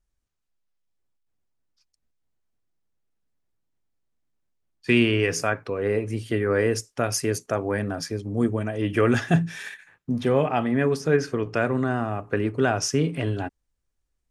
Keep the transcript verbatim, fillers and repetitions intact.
Sí, exacto. Eh, dije yo, esta sí está buena, sí es muy buena. Y yo la, yo, a mí me gusta disfrutar una película así en la